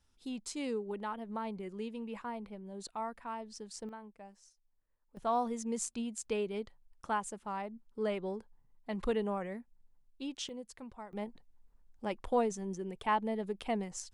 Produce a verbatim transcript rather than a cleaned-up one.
He, too, would not have minded leaving behind him those archives of Simancas, with all his misdeeds dated, classified, labeled, and put in order, each in its compartment, like poisons in the cabinet of a chemist.